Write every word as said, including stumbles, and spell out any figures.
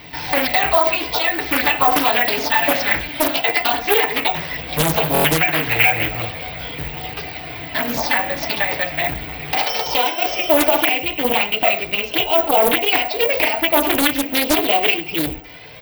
Filter coffee chilled filter coffee वाला test आ रहा है इसमें। कौन-सी आ रही है? वो सब बोलना नहीं देगा देखो। हम स्टारबक्स की ट्राई करते हैं। स्टारबक्स की कोल्ड कॉफी आई थी टू नाइंटी फाइव रुपीस की और क्वालिटी एक्चुअली मैं कैफे कॉफी डे जितने भी लग रही थी।